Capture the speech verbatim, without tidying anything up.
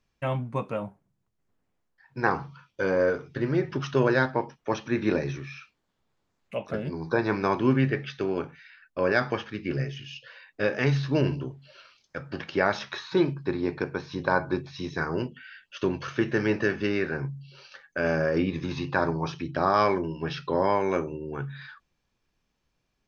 É um bom papel. Não. Uh, primeiro porque estou a olhar para, para os privilégios. Ok. Portanto, não tenho a menor dúvida que estou a olhar para os privilégios. Uh, em segundo, uh, porque acho que sim, que teria capacidade de decisão. Estou-me perfeitamente a ver uh, a ir visitar um hospital, uma escola, um,